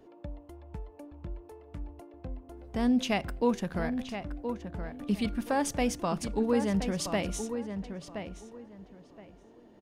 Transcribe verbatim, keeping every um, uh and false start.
Then check autocorrect. Then check autocorrect. If you'd prefer spacebar to always enter a space, always enter a space.